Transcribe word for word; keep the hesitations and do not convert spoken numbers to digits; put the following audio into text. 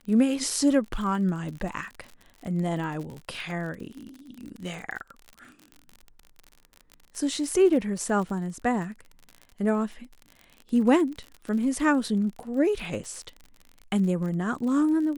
You may sit upon my back, and then I will carry you there." So she seated herself on his back, and off he went from his house in great haste, and they were not long on the